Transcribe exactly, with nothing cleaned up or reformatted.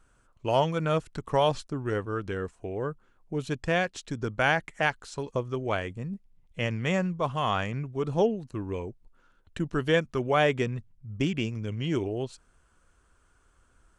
Long enough to cross the river, therefore, was attached to the back axle of the wagon, and men behind would hold the rope to prevent the wagon beating the mules.